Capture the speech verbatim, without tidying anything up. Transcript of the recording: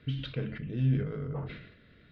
Juste calculer euh,